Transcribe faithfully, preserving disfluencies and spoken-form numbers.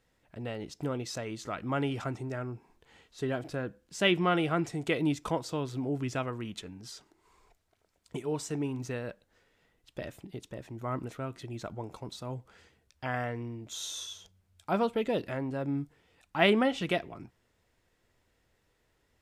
And then it's ninety saves like money hunting down, so you have to save money hunting, getting these consoles from all these other regions. It also means that it's better. For, it's better for the environment as well because you use that one console. And I thought it was pretty good, and um, I managed to get one.